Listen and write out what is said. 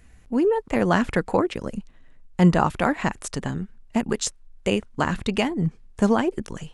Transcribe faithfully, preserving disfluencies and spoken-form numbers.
We met their laughter cordially, and doffed our hats to them, at which they laughed again, delightedly.